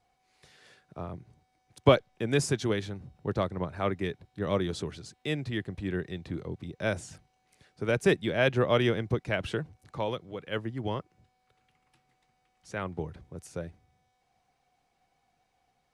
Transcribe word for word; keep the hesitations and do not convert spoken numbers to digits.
Um, but in this situation, we're talking about how to get your audio sources into your computer, into O B S. So that's it. You add your audio input capture. Call it whatever you want. Soundboard, let's say.